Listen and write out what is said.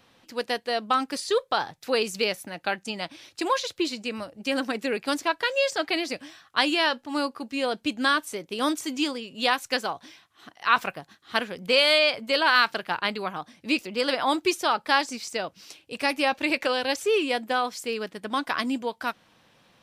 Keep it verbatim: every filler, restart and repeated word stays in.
Вот эта банка супа, твоя известная картина. Ты можешь пишешь «Дело моей руки»? Он сказал, конечно, конечно. А я, по-моему, купила пятнадцать, и он сидел, и я сказал, Африка, хорошо, Дела Африка, Анди Уорхол. Виктор, Дела, он писал, каждый все. И когда я приехала в Россию, я дал все вот эта банка, они были как